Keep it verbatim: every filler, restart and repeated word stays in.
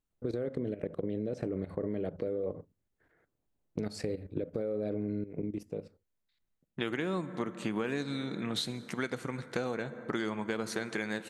Pues ahora que me la recomiendas, a lo mejor me la puedo, no sé, le puedo dar un, un vistazo. Yo creo, porque igual el- no sé en qué plataforma está ahora, porque como que ha pasado entre Netflix